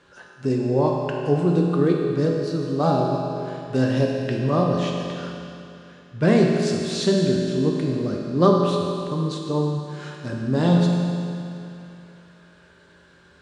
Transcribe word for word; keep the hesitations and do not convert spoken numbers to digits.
They walked over the great beds of lava that had demolished the town, banks of cinders looking like lumps of pumice stone and massed